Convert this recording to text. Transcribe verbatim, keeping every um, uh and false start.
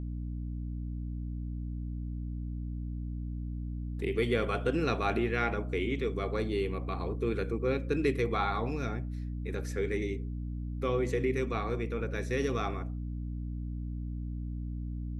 Thì bây giờ bà tính là bà đi ra đậu kỹ rồi bà quay về mà bà hỏi tôi là tôi có tính đi theo bà không rồi, thì thật sự thì tôi sẽ đi theo bà bởi vì tôi là tài xế cho bà mà.